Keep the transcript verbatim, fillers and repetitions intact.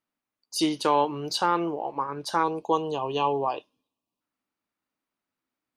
自助午餐和晚餐均有優惠